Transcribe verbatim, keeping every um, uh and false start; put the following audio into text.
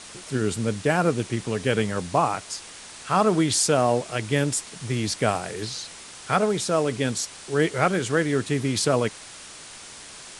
throughs and the data that people are getting are bots. How do we sell against these guys? How do we sell against, how does radio or T V sell